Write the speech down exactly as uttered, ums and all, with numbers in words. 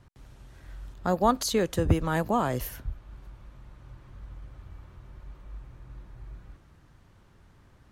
I want you to be my wife.